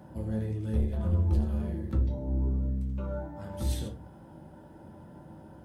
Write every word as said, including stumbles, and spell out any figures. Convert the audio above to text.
already late and I'm tired. I'm so